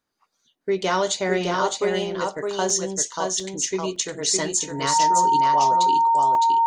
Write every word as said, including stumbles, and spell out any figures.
Egalitarian, egalitarian upbringing with her cousins, cousins contribute to her sense of natural equality. equality.